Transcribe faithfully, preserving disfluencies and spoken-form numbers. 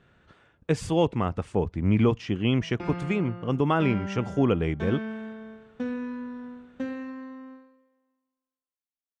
עשרות מעטפות עם מילות שירים שכותבים רנדומליים שלחו ללייבל,